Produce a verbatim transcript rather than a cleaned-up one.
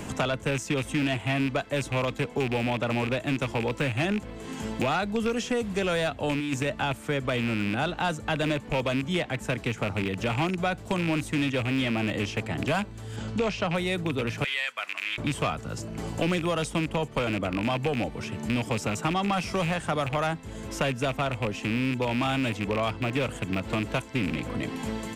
مختلط سیاسیون هند به اظهارات اوباما در مورد انتخابات هند و گزارش گلایه آمیز عفو بین الملل از عدم پابندی اکثر کشورهای جهان و کنوانسیون جهانی منع شکنجه داشته های گزارش های برنامه این ساعت است. امیدوار هستم تا پایان برنامه با ما باشید. نخست از همه مشروع خبرها را سید ظفر هاشمی با من نجیب الله احمدیار خدمتتان تقدیم میکنیم.